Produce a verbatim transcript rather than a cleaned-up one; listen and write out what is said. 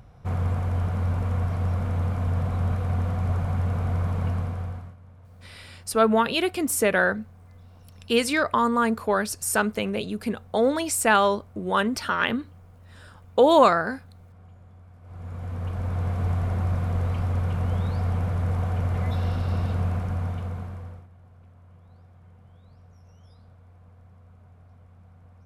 So I want you to consider, is your online course something that you can only sell one time, or